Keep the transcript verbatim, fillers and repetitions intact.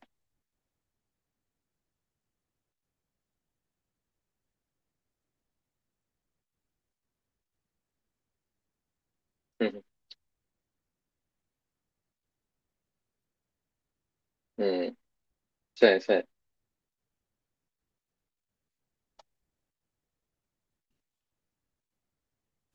อืมอืมใช่ใช่